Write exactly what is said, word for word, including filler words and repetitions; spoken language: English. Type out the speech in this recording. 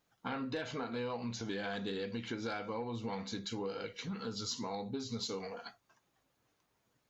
I'm definitely open to the idea because I've always wanted to work as a small business owner.